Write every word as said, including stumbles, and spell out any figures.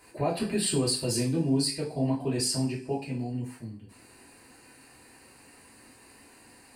Quatro pessoas fazendo música com uma coleção de Pokémon no fundo.